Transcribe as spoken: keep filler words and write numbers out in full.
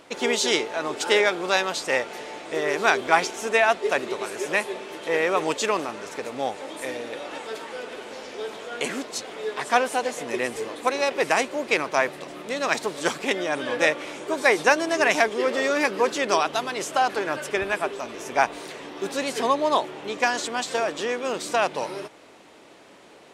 厳しいあの規定がございまして、えー、まあ画質であったりとかですね、えー、はもちろんなんですけども、えー、F 値明るさですね、レンズのこれがやっぱり大口径のタイプというのが一つ条件にあるので、今回残念ながらひゃくごじゅう、よんひゃくごじゅうの頭にスターというのはつけれなかったんですが、写りそのものに関しましては十分スタート